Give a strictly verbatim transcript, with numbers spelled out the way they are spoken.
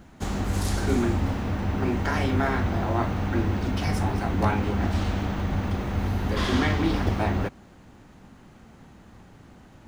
คือมันมันใกล้มากแล้วอ่ะมันอีกแค่สองสามวันเองนะแต่คือแม่งไม่อยากแต่งเลย